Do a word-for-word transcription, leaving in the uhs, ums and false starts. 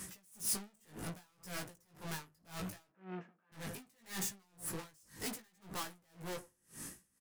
just a solution about uh, this Temple Mount, about uh, bringing some kind of an international force, international body that will